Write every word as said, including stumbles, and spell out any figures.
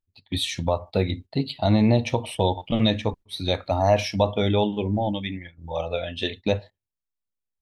Biz Şubat'ta gittik. Hani ne çok soğuktu ne çok sıcaktı. Her Şubat öyle olur mu onu bilmiyorum bu arada öncelikle.